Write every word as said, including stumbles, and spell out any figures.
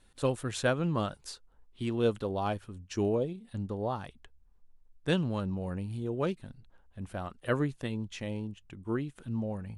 So for seven months, he lived a life of joy and delight. Then one morning he awakened and found everything changed to grief and mourning.